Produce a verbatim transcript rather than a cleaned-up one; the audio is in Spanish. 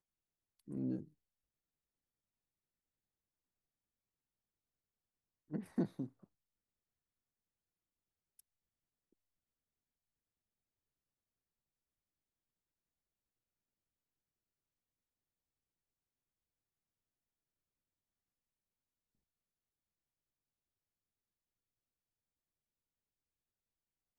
Mm.